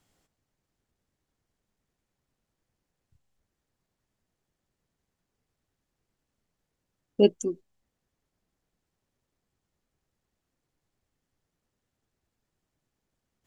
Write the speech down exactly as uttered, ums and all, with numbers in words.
De tu,